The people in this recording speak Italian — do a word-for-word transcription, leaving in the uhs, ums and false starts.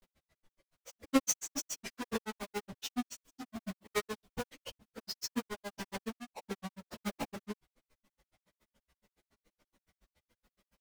spesso si fanno gesti che possono andare incontro